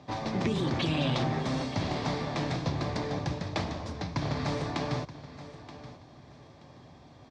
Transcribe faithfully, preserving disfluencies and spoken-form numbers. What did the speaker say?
Be gay.